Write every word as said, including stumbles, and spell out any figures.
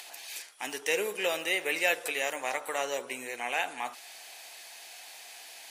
அந்த தெருவுக்குள்ள வந்து வெளியாட்கள் யாரும் வரக்கூடாது அப்படிங்கிறதுனால மக்